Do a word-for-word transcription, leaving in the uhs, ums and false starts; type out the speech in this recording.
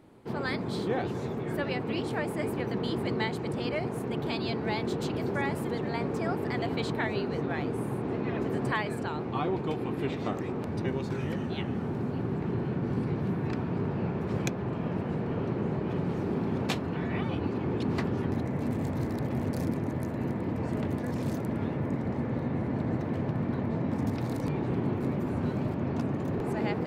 For lunch? Yes. So we have three choices. We have the beef with mashed potatoes, the Kenyan ranch chicken breast with lentils, and the fish curry with rice. It's a Thai style. I will go for fish curry. Tables in here? Yeah.